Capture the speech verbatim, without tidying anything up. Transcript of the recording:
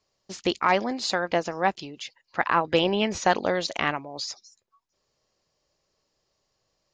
The island served as a refuge for Albanian settlers' animals.